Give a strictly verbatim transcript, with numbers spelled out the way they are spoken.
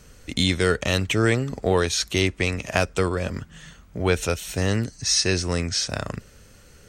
either entering or escaping at the rim with a thin, sizzling sound.